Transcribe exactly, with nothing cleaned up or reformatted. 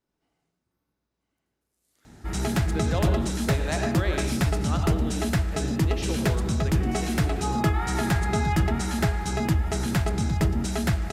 The diligence that that grace is not only an initial work, but a continuing work.